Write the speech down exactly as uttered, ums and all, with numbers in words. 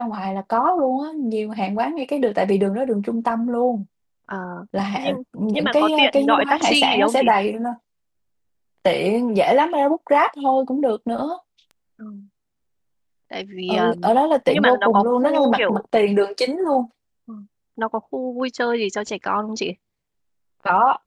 Ra ngoài là có luôn á, nhiều hàng quán ngay cái đường, tại vì đường đó đường trung tâm luôn, Ờ, là hạ- nhưng nhưng những mà cái có cái tiện gọi quán hải taxi sản gì nó không sẽ chị? đầy lên. Tiện dễ lắm, ra bút Grab thôi cũng được nữa. Ừ. Tại vì Ừ, um, ở đó là nhưng tiện mà vô nó cùng có luôn, nó ngay khu mặt mặt kiểu tiền đường chính luôn. ừ, nó có khu vui chơi gì cho trẻ con không chị? Có.